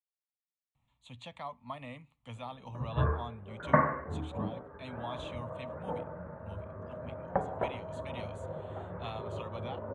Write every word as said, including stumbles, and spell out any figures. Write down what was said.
So check out my name, Ghazali Ohrella, on YouTube. Subscribe and watch your favorite movie. Movie. I don't make movies. Videos. Videos. Uh, sorry about that.